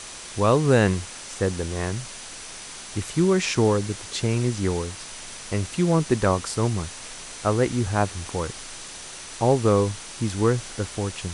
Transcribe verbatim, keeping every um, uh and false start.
"Well then," said the man, "if you are sure that the chain is yours, and if you want the dog so much, I'll let you have him for it, although he's worth a fortune."